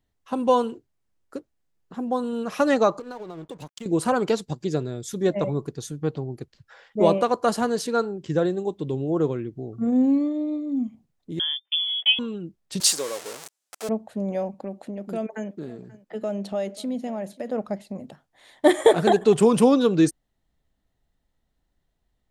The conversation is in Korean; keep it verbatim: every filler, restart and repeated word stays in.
한번 끝, 한번 한 회가 끝나고 나면 또 바뀌고 사람이 계속 바뀌잖아요. 수비했다 네. 공격했다 수비했다 공격했다. 네. 왔다 갔다 하는 시간 기다리는 것도 너무 오래 걸리고 음. 이게 좀 지치더라고요. 그렇군요. 그렇군요. 그러면 네. 그건 저의 취미 생활에서 빼도록 하겠습니다. 아 근데 또 좋은 좋은 점도 있어요.